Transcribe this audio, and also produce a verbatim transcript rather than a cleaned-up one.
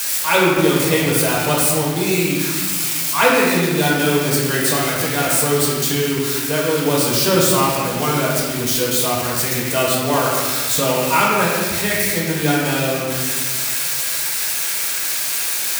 I would be okay with that. But for me, I think Into the Unknown is a great song. I think out of Frozen two, that really was a showstopper. I wanted that to be a showstopper. I think it does work. So I'm going to pick Into the Unknown.